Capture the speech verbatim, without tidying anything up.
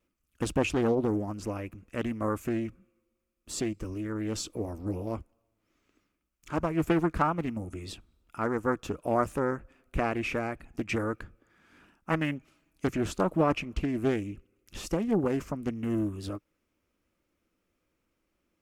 especially older ones like Eddie Murphy, say Delirious or Raw. How about your favorite comedy movies? I revert to Arthur, Caddyshack, The Jerk. I mean, if you're stuck watching T V, stay away from the news.